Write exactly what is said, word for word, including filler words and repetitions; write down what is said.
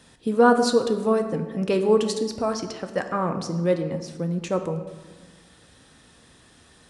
He rather sought to avoid them, and gave orders to his party to have their arms in readiness for any trouble.